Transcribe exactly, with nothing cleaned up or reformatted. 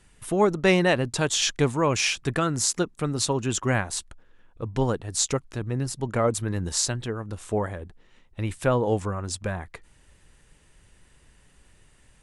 Before the bayonet had touched Gavroche, the gun slipped from the soldier's grasp. A bullet had struck the municipal guardsman in the center of the forehead, and he fell over on his back.